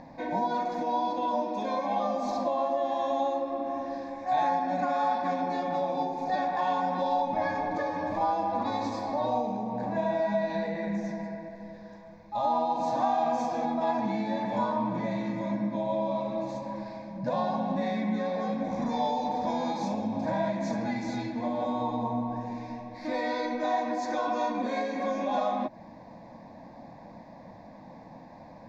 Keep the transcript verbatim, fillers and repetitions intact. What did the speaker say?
Wordt God om te ontspannen en raken de behoefte aan momenten van rust ook kwijt. Als haast de manier van leven wordt, dan neem je een groot gezondheidsrisico. Geen mens kan een leven lang